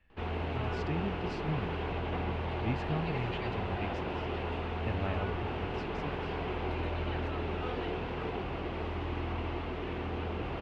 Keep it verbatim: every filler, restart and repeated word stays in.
As stated this morning, these combinations already exist, and my output is success.